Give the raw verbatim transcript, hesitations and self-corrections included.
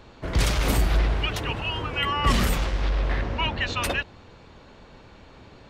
Punch a hole in their armor. Focus on this.